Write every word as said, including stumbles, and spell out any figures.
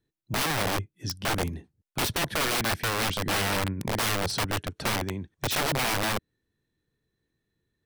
Joy is giving. I spoke to a lady a few years ago and we got on the subject of tithing, and she let me know